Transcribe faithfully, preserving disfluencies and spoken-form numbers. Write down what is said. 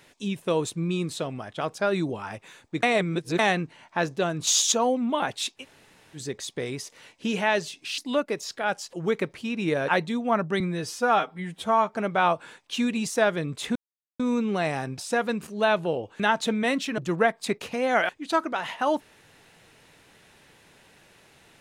ethos means so much. I'll tell you why. Because Zen has done so much in the music space. He has, look at Scott's Wikipedia. I do want to bring this up. You're talking about Q D seven, TuneLand, seventh level, not to mention direct to care. You're talking about health